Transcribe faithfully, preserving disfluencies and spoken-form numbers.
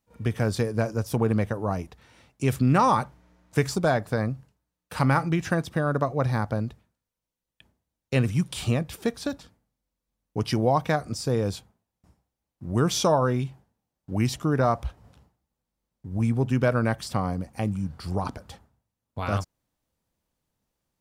because it, that, that's the way to make it right. If not, fix the bag thing, come out and be transparent about what happened. And if you can't fix it, what you walk out and say is, we're sorry, we screwed up, we will do better next time, and you drop it. Wow. That's